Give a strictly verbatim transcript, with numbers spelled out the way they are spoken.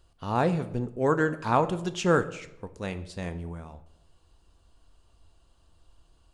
"I have been ordered out of the church," proclaimed Samuel.